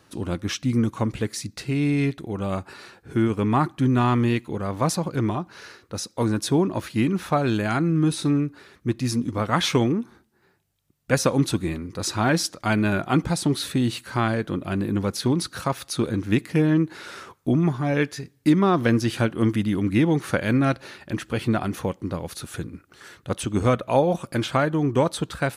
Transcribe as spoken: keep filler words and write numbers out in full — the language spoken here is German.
oder gestiegene Komplexität oder höhere Marktdynamik oder was auch immer, dass Organisationen auf jeden Fall lernen müssen, mit diesen Überraschungen besser umzugehen. Das heißt, eine Anpassungsfähigkeit und eine Innovationskraft zu entwickeln, um halt immer, wenn sich halt irgendwie die Umgebung verändert, entsprechende Antworten darauf zu finden. Dazu gehört auch, Entscheidungen dort zu treffen,